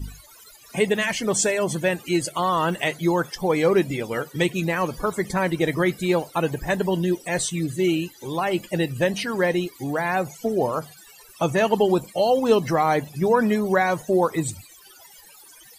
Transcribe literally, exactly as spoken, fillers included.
Hey, the national sales event is on at your Toyota dealer, making now the perfect time to get a great deal on a dependable new S U V like an adventure-ready RAV four. Available with all-wheel drive, your new RAV four is